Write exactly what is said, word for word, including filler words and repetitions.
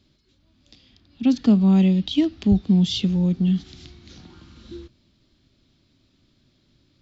разговаривать я пукнул сегодня